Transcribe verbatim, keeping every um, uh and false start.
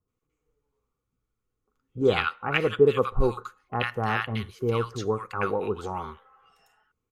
Yeah, I had a bit of a poke at that and failed to work out what was wrong.